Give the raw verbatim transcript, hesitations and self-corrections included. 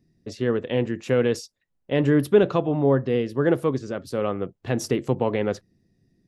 is here with Andrew Chodes. Andrew, it's been a couple more days. We're going to focus this episode on the Penn State football game that's